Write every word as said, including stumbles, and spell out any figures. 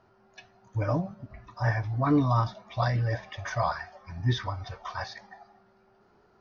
Well, I have one last play left to try, and this one's a classic.